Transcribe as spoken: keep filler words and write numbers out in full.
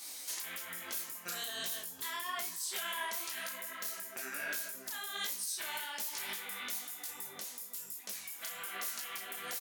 I try, I try.